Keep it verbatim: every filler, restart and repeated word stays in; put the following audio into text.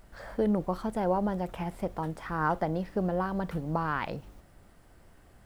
คือหนูก็เข้าใจว่ามันจะแคสเสร็จตอนเช้าแต่นี่คือมันลากมาถึงบ่าย